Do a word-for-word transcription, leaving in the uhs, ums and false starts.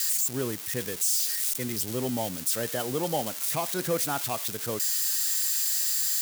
really pivots in these little moments, right? That little moment. Talk to the coach, not talk to the coach.